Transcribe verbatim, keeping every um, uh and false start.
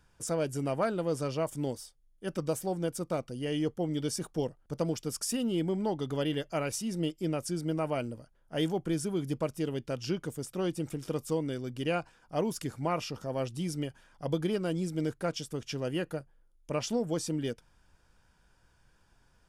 голосовать за Навального, зажав нос. Это дословная цитата, я ее помню до сих пор, потому что с Ксенией мы много говорили о расизме и нацизме Навального, о его призывах депортировать таджиков и строить инфильтрационные лагеря, о русских маршах, о вождизме, об игре на низменных качествах человека. Прошло восемь лет.